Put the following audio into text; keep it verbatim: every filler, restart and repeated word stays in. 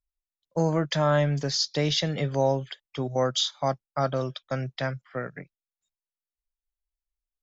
Over time, the station evolved towards hot adult contemporary.